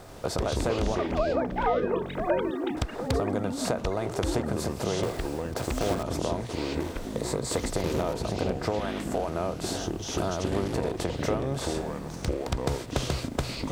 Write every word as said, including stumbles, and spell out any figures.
So let's say we want to, so I'm going to set the length of sequence of three to four notes long. It's at sixteen notes. I'm going to draw in four notes. Uh, I've routed it to drums.